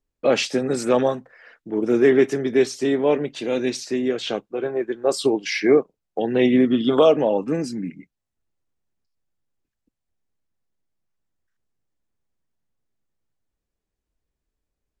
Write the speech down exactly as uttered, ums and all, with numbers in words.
açtığınız zaman burada devletin bir desteği var mı? Kira desteği ya şartları nedir? Nasıl oluşuyor? Onunla ilgili bilgi var mı? Aldınız mı bilgi?